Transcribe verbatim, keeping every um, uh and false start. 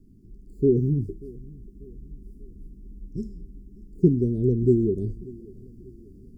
คุณคุณยังอารมณ์ดีอยู่นะ